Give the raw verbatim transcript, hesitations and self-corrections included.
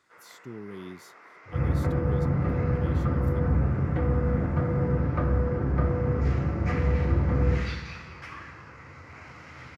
stories, and those stories are a combination of them.